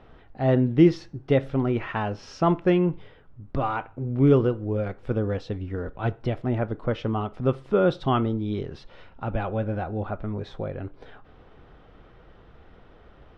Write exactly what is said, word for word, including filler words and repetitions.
And this definitely has something, but will it work for the rest of Europe? I definitely have a question mark for the first time in years about whether that will happen with Sweden.